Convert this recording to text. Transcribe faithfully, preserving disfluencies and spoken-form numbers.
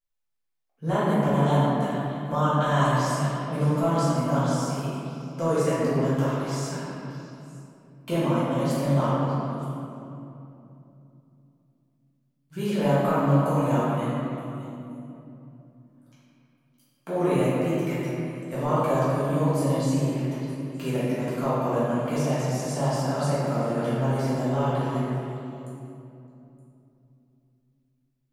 Lännempänä länttä, maan ääressä, minun kanssani tanssii, toisen tuulen tahdissa. Kemaimaisten laulu. Vihreän kannon korjaaminen. Purjeet pitkät ja valkeat kuin joutsenen siivet kiirettivät kaukolennon kesäisessä säässä asekallioiden väliselle lahdelle.